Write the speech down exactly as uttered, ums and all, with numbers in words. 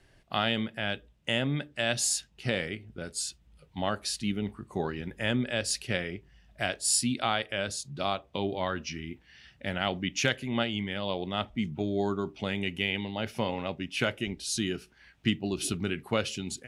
I am at M S K, that's Mark Steven Krikorian, M S K at C I S dot org. And I'll be checking my email. I will not be bored or playing a game on my phone. I'll be checking to see if people have submitted questions.